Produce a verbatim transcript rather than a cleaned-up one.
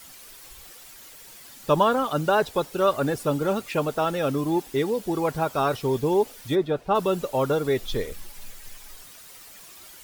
તમારા અંદાજપત્ર અને સંગ્રહ ક્ષમતાને અનુરૂપ એવો પુરવઠાકાર શોધો જે જથ્થાબંધ ઓર્ડર વેચશે.